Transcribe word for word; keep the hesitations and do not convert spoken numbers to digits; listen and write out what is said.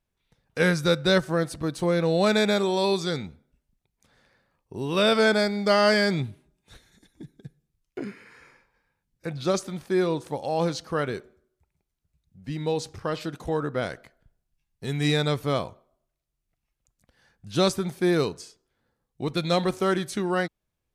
is the difference between winning and losing, living and dying. And Justin Fields, for all his credit, the most pressured quarterback in the N F L. Justin Fields, with the number thirty-two rank